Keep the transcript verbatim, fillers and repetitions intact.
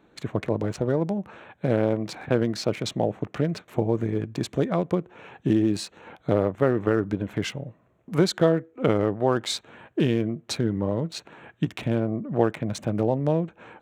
sixty-four kilobytes available, and having such a small footprint for the display output is uh, very, very beneficial. This card uh, works in two modes. It can work in a standalone mode,